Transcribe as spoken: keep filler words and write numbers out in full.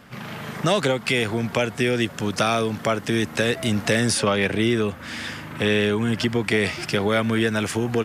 No, creo que fue un partido disputado, un partido intenso, aguerrido, eh, un equipo que, que juega muy bien al fútbol.